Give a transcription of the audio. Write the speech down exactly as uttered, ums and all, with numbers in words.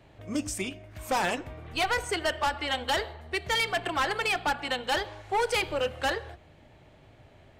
mixie, fan, ever silver பாத்திரங்கள், பித்தளை மற்றும் அலுமினிய பாத்திரங்கள், பூஜை பொருட்கள்,